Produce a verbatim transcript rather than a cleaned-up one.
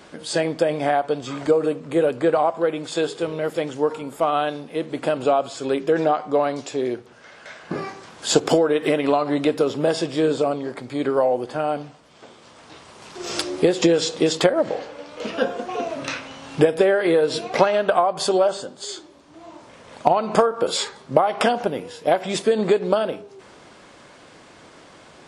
Same thing happens. You go to get a good operating system, everything's working fine, it becomes obsolete. They're not going to support it any longer. You get those messages on your computer all the time. It's just, it's terrible. That there is planned obsolescence on purpose by companies after you spend good money.